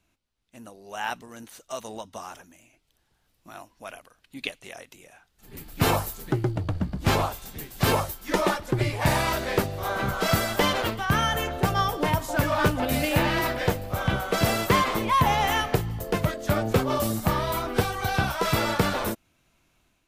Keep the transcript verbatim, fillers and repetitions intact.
in the labyrinth of a lobotomy. Well, whatever. You get the idea. You ought to be, you ought to be, you ought, you ought to be having fun. Everybody, come on, have some fun with me. Having fun. Yeah. Put your troubles on the run.